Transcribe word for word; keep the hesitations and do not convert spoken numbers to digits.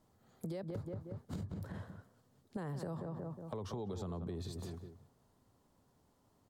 Jep, jep, jep, jep. Näin se on. Haluatko Hugo sanoa biisistä?